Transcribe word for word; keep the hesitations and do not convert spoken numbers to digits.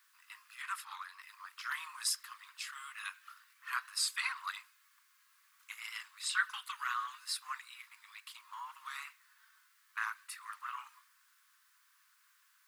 and beautiful, and, and my dream was coming true to have this family. And we circled around this one evening, and we came all the way back to our little